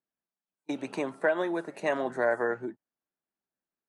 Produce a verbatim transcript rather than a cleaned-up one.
He became friendly with a camel driver who